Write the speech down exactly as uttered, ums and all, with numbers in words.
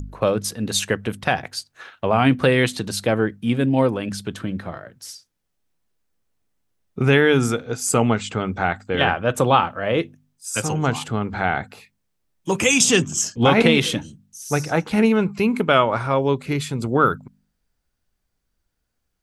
quotes, and descriptive text, allowing players to discover even more links between cards. There is so much to unpack there. Yeah, that's a lot, right? That's so much lot. to unpack. Locations. Locations. I, like, I can't even think about how locations work.